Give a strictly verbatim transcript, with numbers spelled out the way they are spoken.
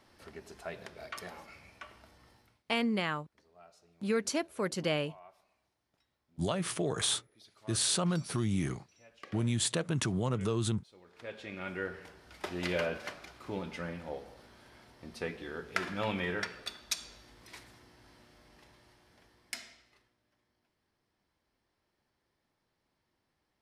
Forget to tighten it back down. And now, your tip for today. Life force is summoned through you when you step into one of those. So we're catching under the uh, coolant drain hole. And take your eight millimeter.